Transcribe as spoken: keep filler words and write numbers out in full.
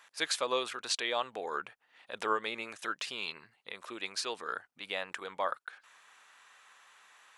Six fellows were to stay on board, and the remaining thirteen, including Silver, began to embark.